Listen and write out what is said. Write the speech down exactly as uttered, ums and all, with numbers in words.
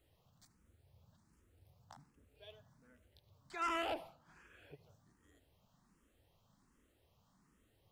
Better. Better. Go!